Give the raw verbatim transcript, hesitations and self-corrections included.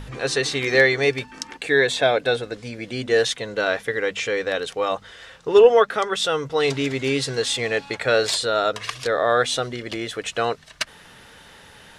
S A C D there. You may be curious how it does with a D V D disc, and uh, I figured I'd show you that as well. A little more cumbersome playing D V Ds in this unit because uh, there are some D V Ds which don't